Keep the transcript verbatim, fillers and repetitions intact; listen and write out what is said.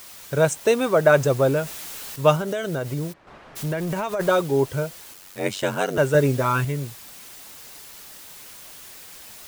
रस्ते में वॾा जबल, वहंदड़ नदियूं, नंढा वॾा ॻोठ ऐं शहर नज़र ईंदा आहिनि।